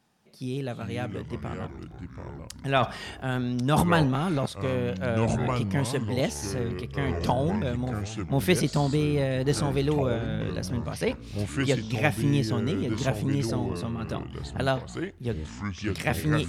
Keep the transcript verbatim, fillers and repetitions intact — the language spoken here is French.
qui est la variable, la dépendante. variable dépendante. Alors, euh, normalement, Alors, lorsque euh, normalement, quelqu'un se blesse, lorsque, quelqu'un tombe, euh, mon, quelqu'un mon fils est tombé euh, de son vélo euh, la semaine passée, il a graffiné son nez, il a graffiné son, son menton. Alors, il a graffiné